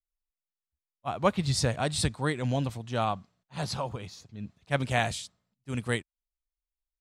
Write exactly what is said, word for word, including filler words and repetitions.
Uh, what could you say? I just a great and wonderful job, as always. I mean, Kevin Cash doing a great